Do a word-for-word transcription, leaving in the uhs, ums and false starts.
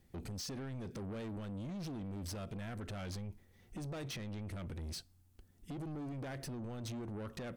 considering that the way one usually moves up in advertising is by changing companies, even moving back to the ones you had worked at